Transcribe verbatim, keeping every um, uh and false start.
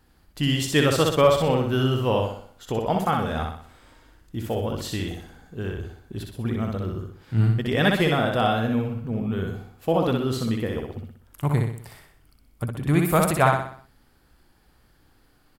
De stiller så spørgsmål ved, hvor stort omfanget er i forhold til øh, problemerne dernede. Mm. Men de anerkender, at der er nogle, nogle øh, forhold dernede, som ikke er i orden. Okay. Og det, det er jo ikke første gang,